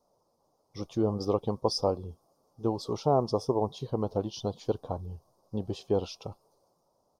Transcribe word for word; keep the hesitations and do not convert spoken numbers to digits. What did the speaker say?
"Rzuciłem wzrokiem po sali, gdy usłyszałem za sobą ciche metaliczne ćwierkanie, niby świerszcza."